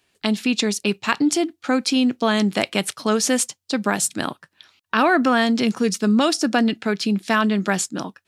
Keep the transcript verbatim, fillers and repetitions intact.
and features a patented protein blend that gets closest to breast milk. Our blend includes the most abundant protein found in breast milk,